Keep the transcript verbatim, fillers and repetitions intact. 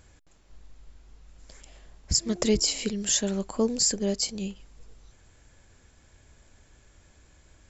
смотреть фильм шерлок холмс игра теней